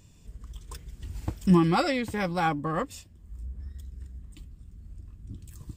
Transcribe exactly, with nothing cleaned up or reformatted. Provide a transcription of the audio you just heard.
My mother used to have loud burps.